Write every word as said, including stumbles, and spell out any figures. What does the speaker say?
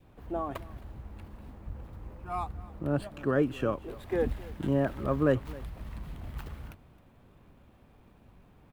Nice. Shot. That's a great shot. Looks good. Yeah, lovely.